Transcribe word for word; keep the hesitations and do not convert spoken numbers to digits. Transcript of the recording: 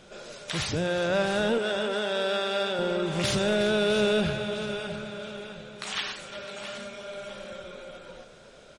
حسين حسين